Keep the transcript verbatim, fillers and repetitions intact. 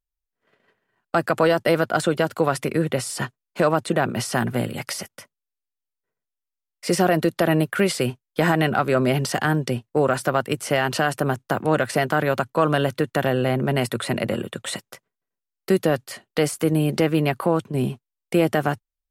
Vaikka pojat eivät asu jatkuvasti yhdessä, he ovat sydämessään veljekset. Sisaren tyttäreni Chrissy ja hänen aviomiehensä Andy uurastavat itseään säästämättä voidakseen tarjota kolmelle tyttärelleen menestyksen edellytykset. Tytöt, Destiny, Devin ja Courtney, tietävät,